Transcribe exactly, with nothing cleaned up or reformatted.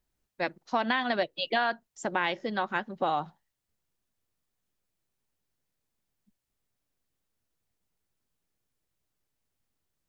แบบพอนั่งอะไรแบบนี้ก็สบายขึ้นเนาะคะคุณปอ